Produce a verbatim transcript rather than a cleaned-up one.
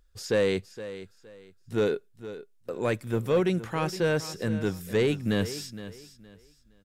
say say say the the like the voting process and the vagueness